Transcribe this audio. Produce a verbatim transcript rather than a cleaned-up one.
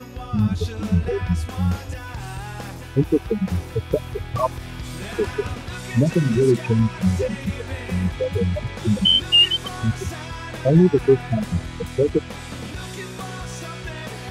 Interesting. Nothing really changed from then. Only the first time, the focus